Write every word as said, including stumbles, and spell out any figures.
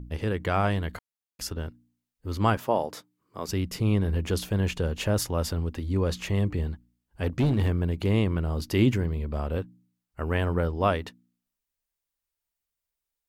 I hit a guy in a car accident. It was my fault. I was eighteen and had just finished a chess lesson with the U S champion. I had beaten him in a game and I was daydreaming about it. I ran a red light.